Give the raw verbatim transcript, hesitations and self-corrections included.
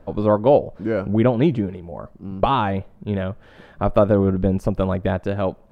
What was our goal? Yeah. We don't need you anymore. Mm. Bye. You know, I thought there would have been something like that to help